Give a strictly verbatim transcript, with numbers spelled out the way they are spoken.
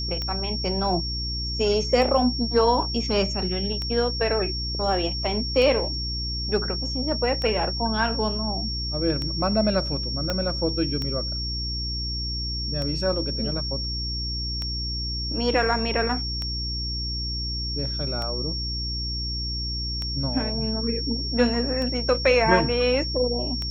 completamente, no. Sí se rompió y se salió el líquido, pero todavía está entero. Yo creo que sí se puede pegar con algo, ¿no? A ver, mándame la foto, mándame la foto y yo miro acá. Me avisa lo que tenga la foto. Mírala, mírala. Déjala, abro. No. Ay, no, yo necesito pegar bueno. eso.